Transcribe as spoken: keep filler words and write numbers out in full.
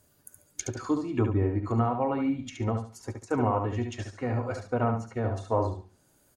V předchozí době vykonávala její činnost sekce mládeže Českého esperantského svazu.